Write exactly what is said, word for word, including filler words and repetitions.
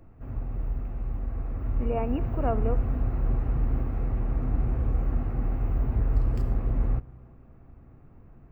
Леонид Куравлев.